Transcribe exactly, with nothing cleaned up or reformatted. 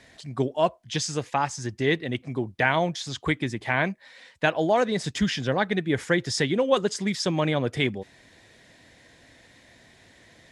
can go up just as fast as it did, and it can go down just as quick as it can, that a lot of the institutions are not going to be afraid to say, you know what, let's leave some money on the table.